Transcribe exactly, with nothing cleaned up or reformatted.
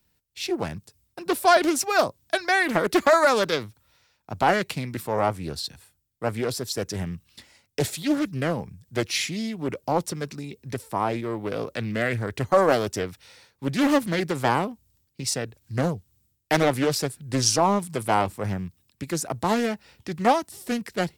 She went and defied his will and married her to her relative. Abaye came before Rav Yosef. Rav Yosef said to him, if you had known that she would ultimately defy your will and marry her to her relative, would you have made the vow? He said, no. And Rav Yosef dissolved the vow for him because Abaye did not think that